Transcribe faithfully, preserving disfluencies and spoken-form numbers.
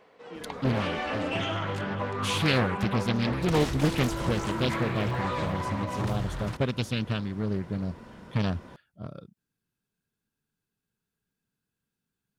you know, uh, share it, because I mean, you know, the weekend's quick. It does go by pretty fast, and it's a lot of stuff. But at the same time, you really are gonna kind of uh,